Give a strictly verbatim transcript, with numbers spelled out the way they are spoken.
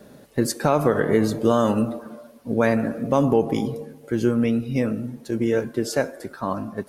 His cover is blown when Bumblebee, presuming him to be a Decepticon,